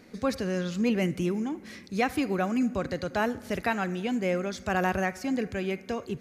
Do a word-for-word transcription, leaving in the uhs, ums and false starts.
presupuesto de dos mil veintiuno ya figura un importe total cercano al millón de euros para la redacción del proyecto y